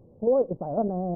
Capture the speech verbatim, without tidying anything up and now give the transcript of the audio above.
โอ้ยใส่แล้วแน่